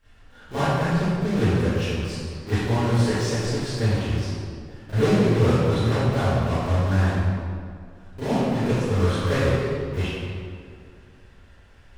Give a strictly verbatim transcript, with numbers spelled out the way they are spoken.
Like that of big inventions, it follows successive stages, and early work was not done by one man. One who gets the most credit is